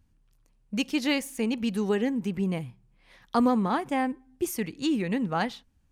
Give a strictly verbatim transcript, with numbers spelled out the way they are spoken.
Dikeceğiz seni bir duvarın dibine. Ama madem bir sürü iyi yönün var,